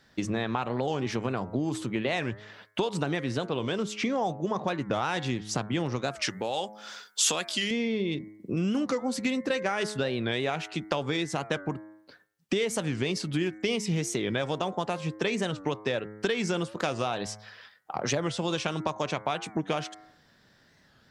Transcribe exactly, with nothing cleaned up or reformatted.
né, Marlone, Giovanni Augusto, Guilherme, todos, na minha visão, pelo menos, tinham alguma qualidade, sabiam jogar futebol, só que nunca conseguiram entregar isso daí, né? E acho que talvez até por ter essa vivência, o Duílio tem esse receio, né? Eu vou dar um contrato de três anos pro Otero, três anos pro Casares. O Gemerson eu vou deixar num pacote à parte, porque eu acho que